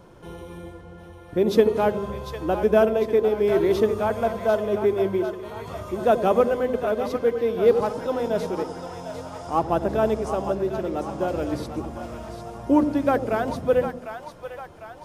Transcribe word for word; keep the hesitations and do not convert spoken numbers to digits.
pension card లబ్ధిదారులైతేనేమి, ration card లబ్ధిదారులైతేనేమి, ఇంకా government ప్రవేశపెట్టే ఏ పథకమైనా సరే ఆ పథకానికి సంబంధించిన లబ్ధిదారుల లిస్టు పూర్తిగా ట్రాన్స్పరెంట్